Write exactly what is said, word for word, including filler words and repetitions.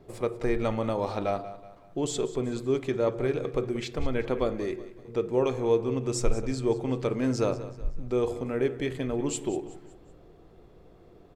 فرت لمنه وهله. اوس په نږدو کې د اپریل په دویشتمه نیټه باندې د دواړو هیوادونو د سرحدي ځواکونو ترمنځ د خونړۍ پیښې نه وروستو